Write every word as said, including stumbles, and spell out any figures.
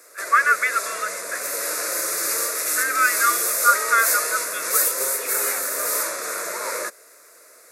It might not be the ball that you think. Does anybody know the first time that worked this way?